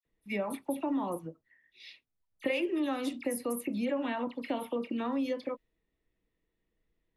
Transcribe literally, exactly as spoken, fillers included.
avião, ficou famosa. três milhões de pessoas seguiram ela porque ela falou que não ia trocar